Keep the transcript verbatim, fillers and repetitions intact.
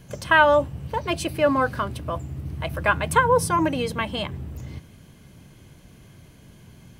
the towel. That makes you feel more comfortable. I forgot my towel, so I'm going to use my hand.